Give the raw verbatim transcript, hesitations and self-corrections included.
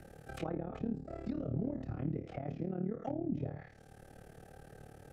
Flight options, you'll have more time to cash in on your own jet.